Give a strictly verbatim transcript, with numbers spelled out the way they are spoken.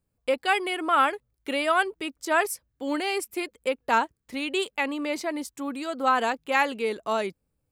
एकर निर्माण crayon pictures, Pune स्थित एकटा थ्री डी एनीमेशन स्टूडियो द्वारा कयल गेल अछि।